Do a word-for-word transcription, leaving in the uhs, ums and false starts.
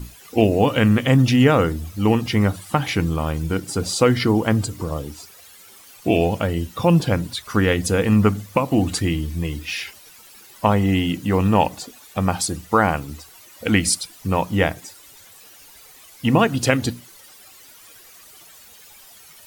Or an N G O launching a fashion line that's a social enterprise. Or a content creator in the bubble tea niche, that is you're not a massive brand, at least not yet. You might be tempted